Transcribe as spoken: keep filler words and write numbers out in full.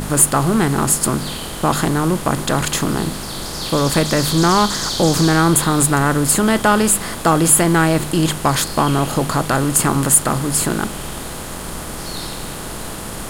վստահում են Աստծուն, վախենալու պատճառ չունեն, որովհետև նա, ով նրանց հանձնարարություն է տալիս, տալիս է նաև իր պաշտպանող հոգատարության վստահությունը։